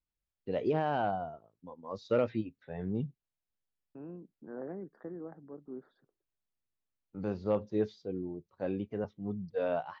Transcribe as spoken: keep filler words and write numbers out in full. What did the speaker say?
تلاقيها م- مأثرة فيك، فاهمني؟ مم. الأغاني بتخلي الواحد برضه يفصل. بالظبط، يفصل وتخليه كده في مود